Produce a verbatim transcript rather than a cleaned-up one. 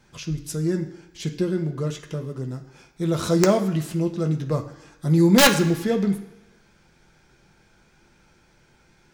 שהוא יציין שטרם מוגש כתב הגנה, אלא חייב לפנות לנתבע. אני אומר, זה מופיע במ...